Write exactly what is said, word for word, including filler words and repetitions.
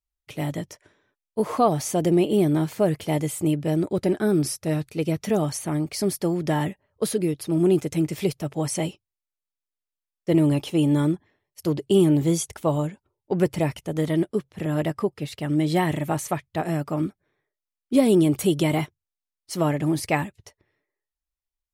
klädet och schasade med ena förklädesnibben åt den anstötliga trasank som stod där och såg ut som om hon inte tänkte flytta på sig. Den unga kvinnan stod envist kvar och betraktade den upprörda kokerskan med djärva svarta ögon. Jag är ingen tiggare, svarade hon skarpt.